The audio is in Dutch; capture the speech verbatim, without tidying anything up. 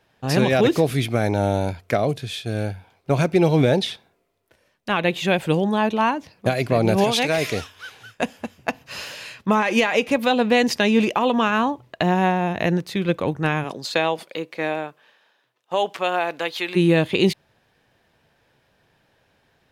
Nou, helemaal uh, ja, goed. De koffie is bijna koud, dus uh, nog, heb je nog een wens? Nou, dat je zo even de honden uitlaat. Ja, ik wou net gaan strijken. Maar ja, ik heb wel een wens naar jullie allemaal. Uh, en natuurlijk ook naar onszelf. Ik uh, hoop uh, dat jullie uh, geïnspireerd